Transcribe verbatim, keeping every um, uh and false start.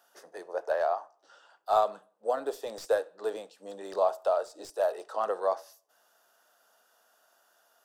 different people that they are. Um, one of the things that living in community life does is that it kind of rough